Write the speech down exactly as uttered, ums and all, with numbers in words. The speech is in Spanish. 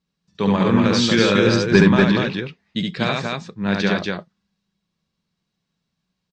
Tomaron las ciudades de Mayer y Qaf Nayab.